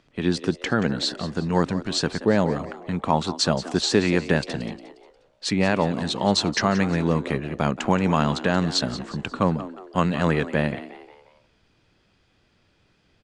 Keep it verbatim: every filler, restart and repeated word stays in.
It is the terminus of the Northern Pacific Railroad and calls itself the City of Destiny. Seattle is also charmingly located about twenty miles down the sound from Tacoma on Elliott Bay.